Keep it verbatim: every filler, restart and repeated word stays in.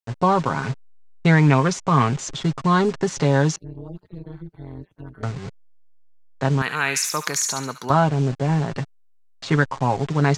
Barbara. Hearing no response, she climbed the stairs and walked into her parents' bedroom. Then my eyes focused on the blood on the bed. She recalled when I